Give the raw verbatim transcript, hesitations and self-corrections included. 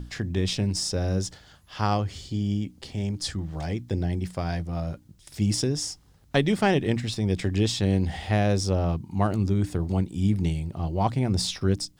tradition says how he came to write the ninety-five uh, Thesis. I do find it interesting that tradition has uh, Martin Luther one evening uh, walking on the streets